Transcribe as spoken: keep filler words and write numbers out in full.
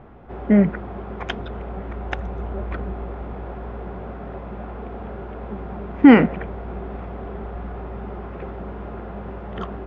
امم هم